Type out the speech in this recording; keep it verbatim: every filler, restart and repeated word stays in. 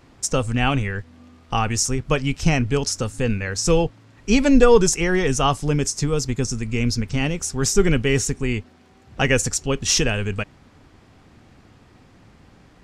stuff down here, obviously, but you can't build stuff in there. So even though this area is off limits to us because of the game's mechanics, we're still gonna basically, I guess, exploit the shit out of it by